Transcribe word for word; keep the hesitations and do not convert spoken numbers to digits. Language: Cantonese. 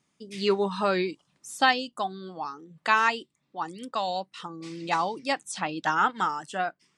要去西貢橫街搵個朋友一齊打麻雀